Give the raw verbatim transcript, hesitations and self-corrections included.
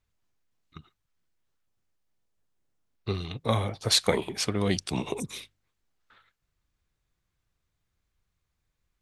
うん。ああ、確かに、それはいいと思う。